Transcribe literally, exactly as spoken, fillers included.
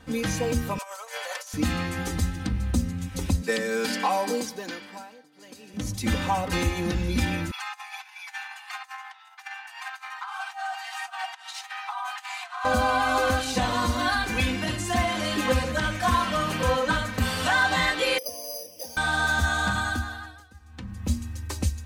Me safe from around that sea. There's always been a quiet place to harbor you and me. Ocean, we've been sailing with a cargo full of love and